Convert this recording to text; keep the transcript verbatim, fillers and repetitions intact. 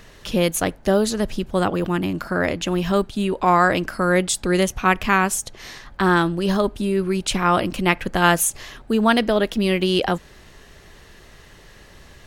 kids, like those are the people that we want to encourage. And we hope you are encouraged through this podcast. Um, we hope you reach out and connect with us. We want to build a community of